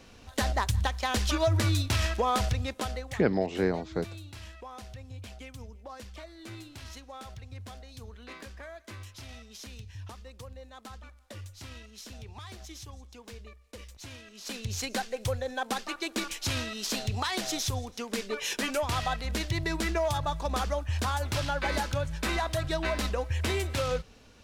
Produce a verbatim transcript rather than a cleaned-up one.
Tu as mangé en fait. She, she got the gun in her body, she, she, mind she shoot you with it. We know how about the baby, we know how about come around. All gonna riot girls, we a beg you hold it down, mean girl.